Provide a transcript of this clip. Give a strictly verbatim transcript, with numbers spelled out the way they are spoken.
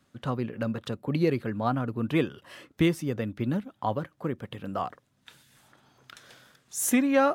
மால்டாவில் இடம்பெற்ற குடியேறிகள் மாநாடு ஒன்றில் பேசியதன் பின்னர் அவர் குறிப்பிட்டிருந்தார். சிரியா